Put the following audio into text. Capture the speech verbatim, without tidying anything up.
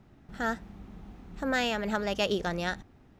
ฮะทำไมอะมันทำอะไรแกอีกตอนเนี้ย